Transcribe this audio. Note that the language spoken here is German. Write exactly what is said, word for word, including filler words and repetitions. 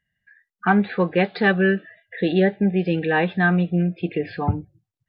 Unforgettable kreierten sie den gleichnamigen Titelsong.